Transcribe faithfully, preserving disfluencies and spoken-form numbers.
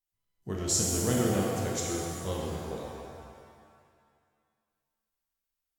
We're just simply rendering out the texture on the